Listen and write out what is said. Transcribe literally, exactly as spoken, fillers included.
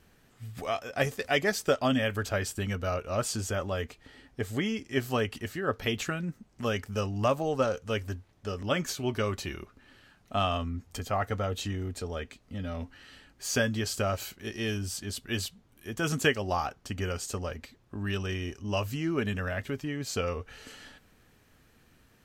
I th- I guess the unadvertised thing about us is that like if we if like if you're a patron, like the level that like the the lengths we'll go to um to talk about you, to like, you know, send you stuff is is is it doesn't take a lot to get us to like really love you and interact with you. So